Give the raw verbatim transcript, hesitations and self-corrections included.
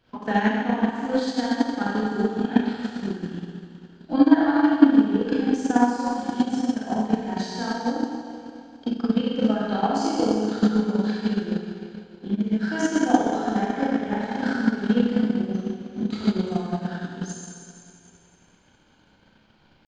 在公司生活的主题来处理。我们anche di pensato che si obligação e correct waardasie oorgenomen in die gister opgeleide regte gebreken moet geloofwaardig is.